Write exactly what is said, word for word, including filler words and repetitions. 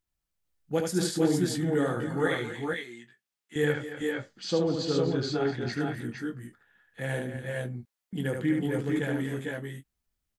what's this going to do to our grade if if so-and-so does not contribute? And, and you know, people you know, look at me, look at me,